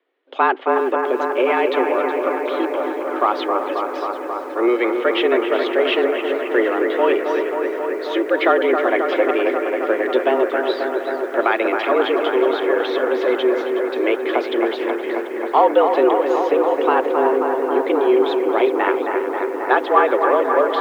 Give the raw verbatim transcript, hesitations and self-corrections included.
Platform that puts A I to work for people across your business, removing friction and frustration for your employees, supercharging productivity for your developers, providing intelligent tools for your service agents to make customers happier, all built into a single platform you can use right now. That's why the world works